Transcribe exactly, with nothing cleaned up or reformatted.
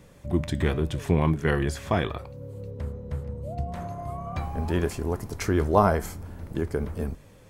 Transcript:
grouped together to form various phyla. Indeed, if you look at the tree of life, you can in